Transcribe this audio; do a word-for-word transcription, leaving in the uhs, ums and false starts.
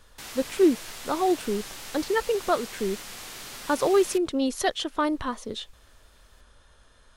The truth, the whole truth, and nothing but the truth, has always seemed to me such a fine passage.